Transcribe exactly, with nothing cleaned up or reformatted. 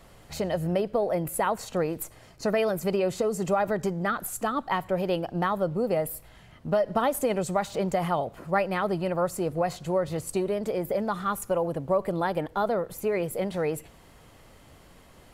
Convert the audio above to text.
Of Maple and South Streets. Surveillance video shows the driver did not stop after hitting Malva Buvis, but bystanders rushed in to help. Right now, the University of West Georgia student is in the hospital with a broken leg and other serious injuries.